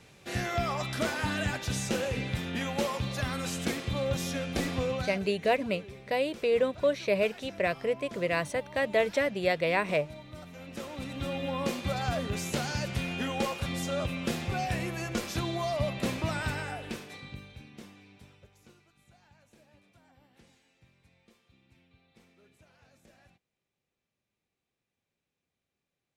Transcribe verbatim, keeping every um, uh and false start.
चंडीगढ़ में कई पेड़ों को शहर की प्राकृतिक विरासत का दर्जा दिया गया है।